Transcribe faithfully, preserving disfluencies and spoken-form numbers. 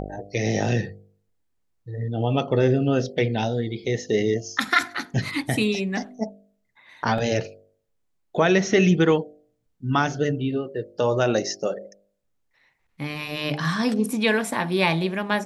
Ok, ay, eh, nomás me acordé de uno despeinado y dije, ese es. Sí, ¿no? A ver, ¿cuál es el libro más vendido de toda la historia? Eh, ay, ese yo lo sabía, el libro más